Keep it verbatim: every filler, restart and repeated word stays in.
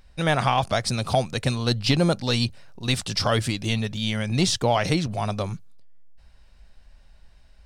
amount of halfbacks in the comp that can legitimately lift a trophy at the end of the year, and this guy, he's one of them.